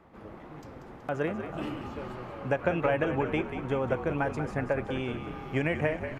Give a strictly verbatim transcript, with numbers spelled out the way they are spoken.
नाज़रीन, Deccan bridal boutique जो Deccan matching centre की यूनिट है,